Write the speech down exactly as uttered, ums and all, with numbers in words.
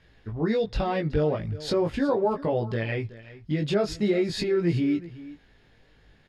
Real-time billing. So if you're at work all day, you adjust the A C or the heat,